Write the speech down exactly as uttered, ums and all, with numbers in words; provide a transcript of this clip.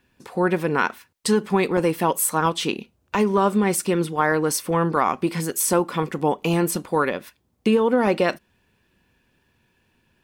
supportive enough to the point where they felt slouchy. I love my Skims wireless form bra because it's so comfortable and supportive. The older I get,